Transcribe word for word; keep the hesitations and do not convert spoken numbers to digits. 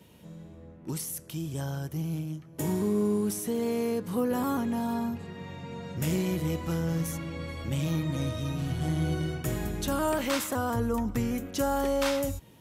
उसकी यादें उसे भुलाना मेरे बस में नहीं है। चाहे सालों बीत जाए